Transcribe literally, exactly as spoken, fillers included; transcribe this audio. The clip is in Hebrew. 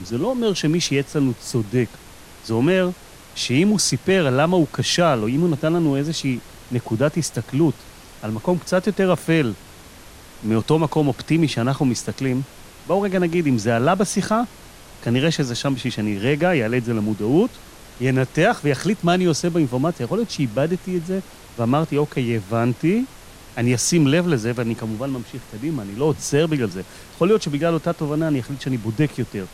זה לא אומר שמי שייעץ לנו צודק. זה אומר שאם הוא סיפר למה הוא כשל, או אם הוא נתן לנו איזושהי נקודת הסתכלות על מקום קצת יותר אפל מאותו מקום אופטימי שאנחנו מסתכלים, בואו רגע נגיד, אם זה עלה בשיחה, כנראה שזה שם בשביל שאני רגע יעלה את זה למודעות, ינתח ויחליט מה אני עושה באינפורמציה. יכול להיות שאיבדתי את זה ואמרתי, אוקיי, הבנתי, אני אשים לב לזה ואני כמובן ממשיך קדימה, אני לא עוצר בגלל זה. יכול להיות שבגלל אותה תובנה אני אחליט שאני בודק יותר.